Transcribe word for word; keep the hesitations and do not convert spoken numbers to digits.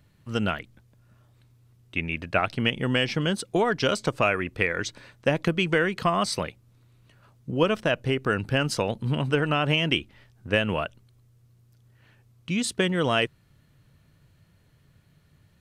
of the night. Do you need to document your measurements or justify repairs? That could be very costly. What if that paper and pencil, well, they're not handy? Then what? Do you spend your life